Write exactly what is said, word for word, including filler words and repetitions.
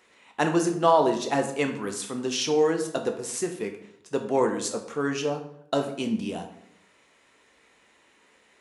and was acknowledged as empress from the shores of the Pacific to the borders of Persia, of India.